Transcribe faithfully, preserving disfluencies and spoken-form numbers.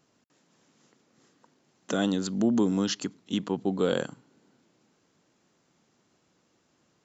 танец бубы мышки и попугая